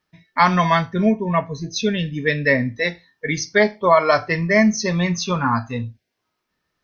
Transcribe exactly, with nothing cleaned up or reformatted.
hanno mantenuto una posizione indipendente rispetto alla tendenze menzionate.